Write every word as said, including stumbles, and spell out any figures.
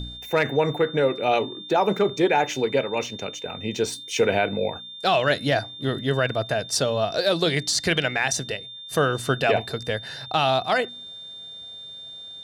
Frank, one quick note. Uh, Dalvin Cook did actually get a rushing touchdown. He just should have had more. Oh, right. Yeah, you're you're right about that. So, uh, look, it just could have been a massive day for, for Dalvin yeah. Cook there. Uh, all right.